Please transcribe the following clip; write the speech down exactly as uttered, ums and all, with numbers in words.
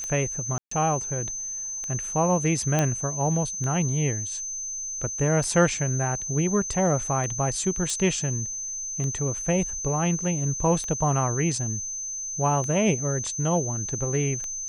faith of my childhood, and follow these men for almost nine years, but their assertion that we were terrified by superstition into a faith blindly imposed upon our reason, while they urged no one to believe